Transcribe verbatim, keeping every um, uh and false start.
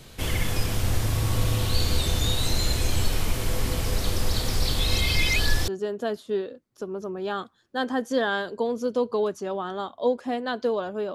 时间再去怎么怎么样，那他既然工资都给我结完了 OK， 那对我来说有